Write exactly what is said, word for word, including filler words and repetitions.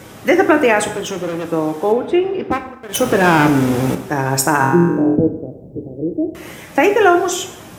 Δεν θα πλατιάσω περισσότερο για το coaching, υπάρχουν περισσότερα τα, στα... Θα ήθελα όμως